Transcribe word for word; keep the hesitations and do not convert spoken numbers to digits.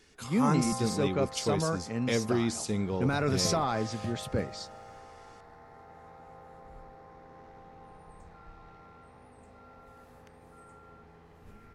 You need to soak up summer in every style, single no matter the day. size of your space.